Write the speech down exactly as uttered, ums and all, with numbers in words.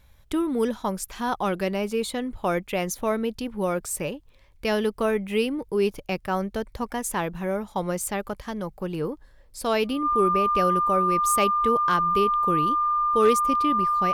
তোৰ মূল সংস্থা অৰ্গেনাইজেশ্যন ফৰ ট্ৰেন্সফৰ্মেটিভ ৱৰ্কছে তেওঁলোকৰ ড্ৰিম উইথ একাউণ্টত থকা ছাৰ্ভাৰৰ সমস্যাৰ কথা নকলেও ছয় দিন পূৰ্বে তেওঁলোকৰ ৱেবছাইটটো আপডেট কৰি পৰিস্থিতিৰ বিষয়ে